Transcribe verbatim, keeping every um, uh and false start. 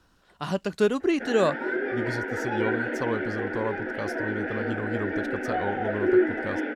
Aha, tak to je dobrý teda. Kdybyste se dívali celou epizodu tohle podcastu, jdete na hero hero tečka co lomeno tak podcast.